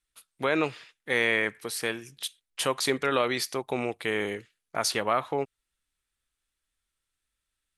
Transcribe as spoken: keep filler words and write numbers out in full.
Bueno, eh, pues el Ch- Chuck siempre lo ha visto como que hacia abajo.